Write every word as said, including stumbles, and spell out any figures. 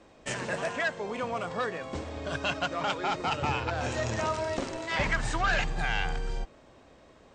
Careful, we don't want to hurt him. No, we wouldn't do that. Make him swim!